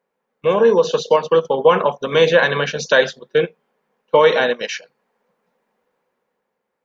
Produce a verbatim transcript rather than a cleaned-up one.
Mori was responsible for one of the major animation styles within toei animation.